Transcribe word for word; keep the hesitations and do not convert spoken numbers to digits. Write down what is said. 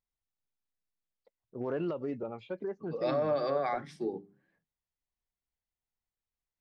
غوريلا بيضة، انا مش فاكر اسم الفيلم بس اه هو اه كان. عارفه.